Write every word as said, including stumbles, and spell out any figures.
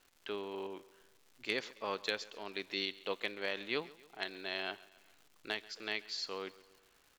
to give or just only the token value, and uh, next next. So it